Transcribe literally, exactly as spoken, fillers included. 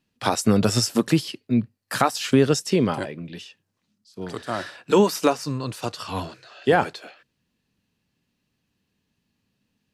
passen. Und das ist wirklich ein krass schweres Thema ja. eigentlich. So. Total. Loslassen und Vertrauen. Ja. Leute.